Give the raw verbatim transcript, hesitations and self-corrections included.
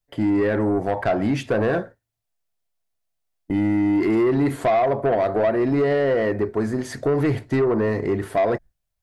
que era o vocalista, né? E ele fala, pô, agora ele é. Depois ele se converteu, né? Ele fala